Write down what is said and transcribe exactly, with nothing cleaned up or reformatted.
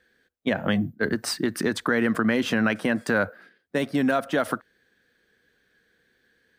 yeah, I mean, it's it's it's great information, and I can't uh, thank you enough, Jeff, for